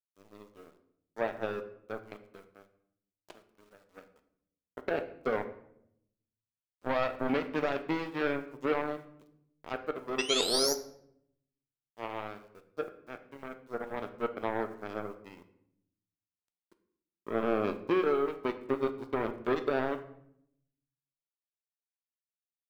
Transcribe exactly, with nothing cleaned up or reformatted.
Okay, so what will make your life easier drilling, I put a little bit of oil on the tip, not too much, because I don't want to drip it all over my L E D. What I'm going to do, make sure this is going straight down.